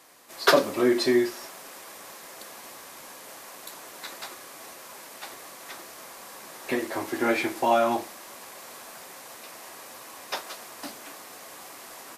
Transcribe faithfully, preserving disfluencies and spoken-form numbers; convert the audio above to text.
Stop the Bluetooth. Get your configuration file.